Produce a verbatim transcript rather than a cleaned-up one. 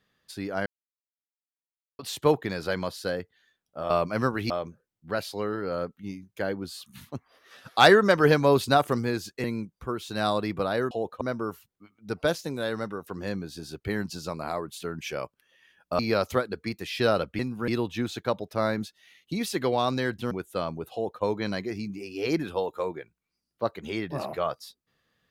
See, I outspoken as I must say. Um, I remember he um, wrestler. Uh, he guy was. I remember him most not from his in personality, but I remember the best thing that I remember from him is his appearances on the Howard Stern show. Uh, he uh, threatened to beat the shit out of Beetlejuice a couple times. He used to go on there during, with um with Hulk Hogan. I guess he he hated Hulk Hogan, fucking hated wow. his guts.